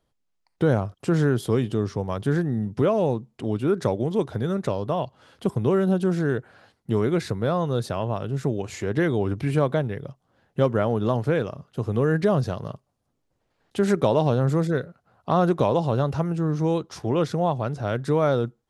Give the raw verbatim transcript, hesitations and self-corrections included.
对啊，就是所以就是说嘛，就是你不要，我觉得找工作肯定能找得到。就很多人他就是有一个什么样的想法呢？就是我学这个我就必须要干这个，要不然我就浪费了。就很多人是这样想的，就是搞得好像说是啊，就搞得好像他们就是说除了生化环材之外的